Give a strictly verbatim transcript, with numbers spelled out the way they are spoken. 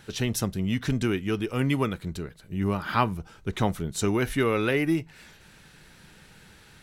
to change something, you can do it. You're the only one that can do it. You have the confidence. So if you're a lady,